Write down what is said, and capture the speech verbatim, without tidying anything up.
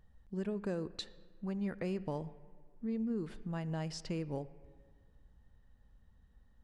Little goat, when you're able, remove my nice table.